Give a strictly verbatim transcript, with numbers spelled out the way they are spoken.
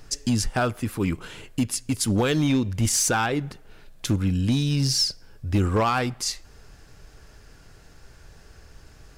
is healthy for you. It's it's when you decide to release the right